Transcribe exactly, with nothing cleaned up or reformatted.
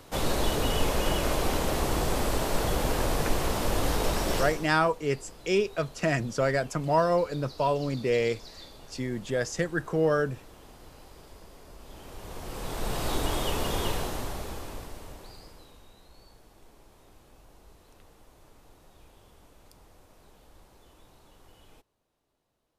Right now it's eight of ten, so I got tomorrow and the following day to just hit record.